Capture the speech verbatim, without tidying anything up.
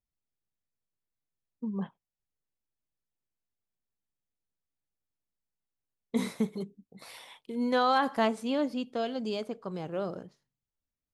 Va. No, acá sí o sí todos los días se come arroz.